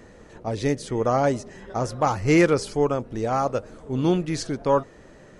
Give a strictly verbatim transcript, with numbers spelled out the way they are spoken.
agentes rurais, as barreiras foram ampliadas, o número de escritórios